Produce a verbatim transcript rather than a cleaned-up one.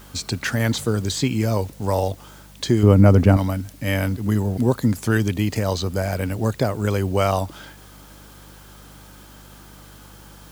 to transfer the C E O role to another gentleman, and we were working through the details of that, and it worked out really well.